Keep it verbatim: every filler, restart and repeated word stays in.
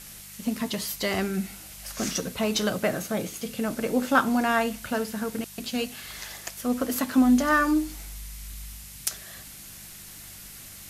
I think I just um, scrunched up the page a little bit, that's why it's sticking up, but it will flatten when I close the Hobonichi. So we'll put the second one down.